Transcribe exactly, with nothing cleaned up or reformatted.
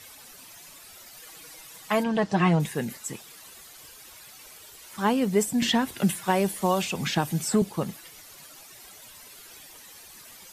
hundertdreiundfünfzig. Freie Wissenschaft und freie Forschung schaffen Zukunft.